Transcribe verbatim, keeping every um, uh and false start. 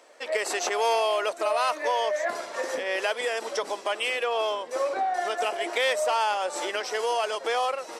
Que se llevó los trabajos, eh, la vida de muchos compañeros, nuestras riquezas y nos llevó a lo peor.